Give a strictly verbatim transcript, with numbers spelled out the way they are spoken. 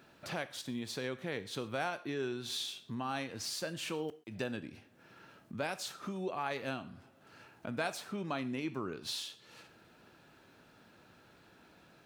text and you say, okay, so that is my essential identity. That's who I am. And that's who my neighbor is.